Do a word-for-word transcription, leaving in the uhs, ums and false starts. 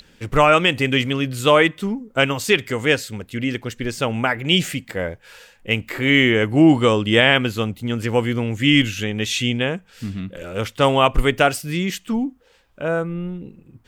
E, provavelmente em dois mil e dezoito, a não ser que houvesse uma teoria da conspiração magnífica em que a Google e a Amazon tinham desenvolvido um vírus na China, uhum. eles estão a aproveitar-se disto um,